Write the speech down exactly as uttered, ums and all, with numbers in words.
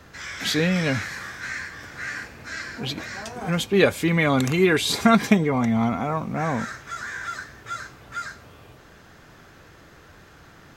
See, there, there's, there must be a female in heat or something going on. I don't know.